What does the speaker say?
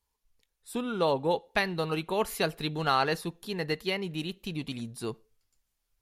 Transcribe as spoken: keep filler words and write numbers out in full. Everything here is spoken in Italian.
Sul logo pendono ricorsi al tribunale su chi ne detiene i diritti di utilizzo.